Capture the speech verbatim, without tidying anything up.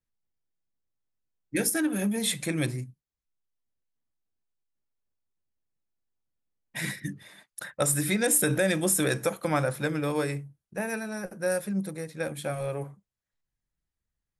يا اسطى انا ما بحبش الكلمه دي. اصل في ناس صدقني بص بقت تحكم على الافلام اللي هو ايه، لا لا لا لا ده فيلم تجاري لا مش هروح.